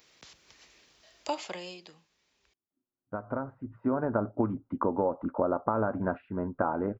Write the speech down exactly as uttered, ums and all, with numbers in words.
По Фрейду. La transizione dal polittico gotico alla pala rinascimentale